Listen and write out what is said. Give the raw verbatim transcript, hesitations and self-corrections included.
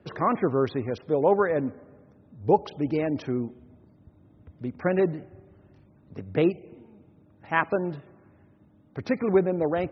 Controversy has spilled over, and books began to be printed. Debate happened, particularly within the rank